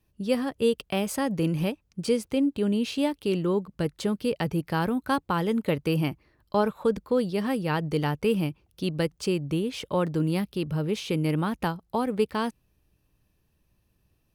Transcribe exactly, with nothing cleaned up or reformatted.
यह एक ऐसा दिन है जिस दिन ट्यूनीशिया के लोग बच्चों के अधिकारों का पालन करते हैं और खुद को यह याद दिलाते हैं कि बच्चे देश और दुनिया के भविष्य निर्माता और विकास